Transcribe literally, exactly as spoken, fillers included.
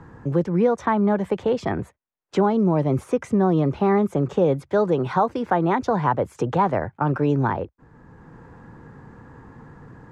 With real-time notifications, join more than six million parents and kids building healthy financial habits together on Greenlight.